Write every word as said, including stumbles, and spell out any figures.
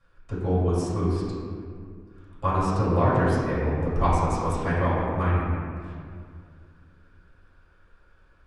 The gold was sluiced. On a still larger scale, the process was hydraulic mining.